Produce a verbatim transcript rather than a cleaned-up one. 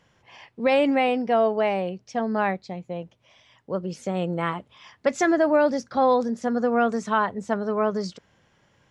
Rain, rain, go away. Till March, I think, we'll be saying that. But some of the world is cold, and some of the world is hot, and some of the world is dry.